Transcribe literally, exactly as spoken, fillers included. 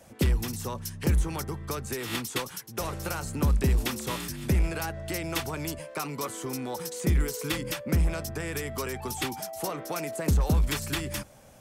के हुन्छ हेर्छु म ढुक्क जे हुन्छ डर त्रास नदे हुन्छ दिन रात केही नभनी काम गर्छु म सिरियसली मेहनत धेरै गरेको छु फल पनि चाहिन्छ obviously